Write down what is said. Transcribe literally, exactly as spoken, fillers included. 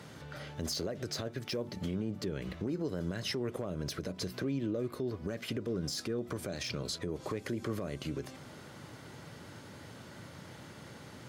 and select the type of job that you need doing. We will then match your requirements with up to three local, reputable and skilled professionals who will quickly provide you with